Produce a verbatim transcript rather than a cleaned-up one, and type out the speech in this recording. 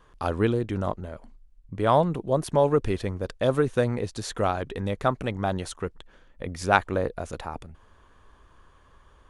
I really do not know. Beyond once more repeating that everything is described in the accompanying manuscript exactly as it happened.